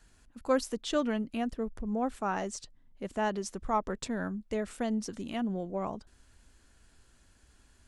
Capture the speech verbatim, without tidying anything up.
Of course, the children anthropomorphized, if that is the proper term, their friends of the animal world.